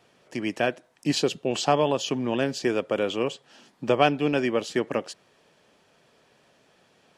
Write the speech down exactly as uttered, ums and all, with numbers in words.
activitat i s'expulsava la somnolència de peresós davant d'una diversió pròxima.